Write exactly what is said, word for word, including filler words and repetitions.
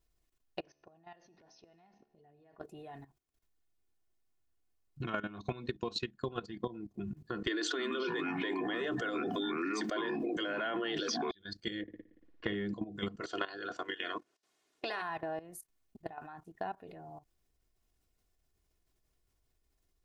exponer situaciones de la vida cotidiana. Ahora no es como un tipo sitcom así con, con... O sea, tiene su índole de, de comedia, pero como el principal es como que la drama y las situaciones que, que viven como que los personajes de la familia, ¿no? Claro, es dramática, pero